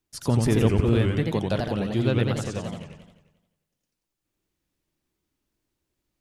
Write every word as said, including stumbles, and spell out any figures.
consideró prudente contar con la ayuda de Macedonio.